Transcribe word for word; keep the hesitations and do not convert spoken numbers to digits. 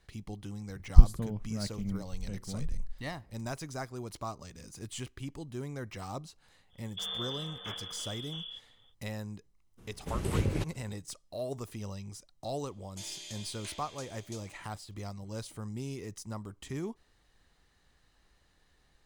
people doing their job Pistol could be so thrilling and exciting. One. Yeah. And that's exactly what Spotlight is. It's just people doing their jobs, and it's thrilling, it's exciting, and it's heartbreaking, and it's all the feelings all at once. And so Spotlight, I feel like, has to be on the list. For me, it's number two.